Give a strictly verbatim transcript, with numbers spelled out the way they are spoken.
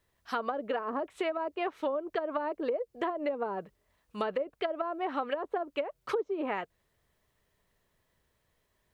हमर ग्राहक सेवाकेँ फोन करबाक लेल धन्यवाद। मदति करबामे हमरा सभकेँ खुशी हैत।